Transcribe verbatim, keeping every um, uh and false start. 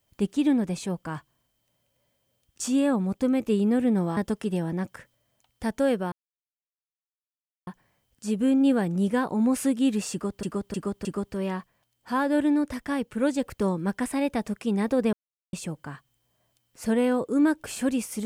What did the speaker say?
できるのでしょうか。知恵を求めて祈るのは時ではなく、例えば、自分には荷が重すぎる仕事、仕事、仕事、仕事や、ハードルの高いプロジェクトを任された時などでしょうか。それをうまく処理する